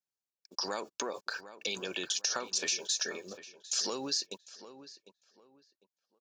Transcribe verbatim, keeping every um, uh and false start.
Grout Brook, a noted trout fishing stream, flows in flows in flows in flows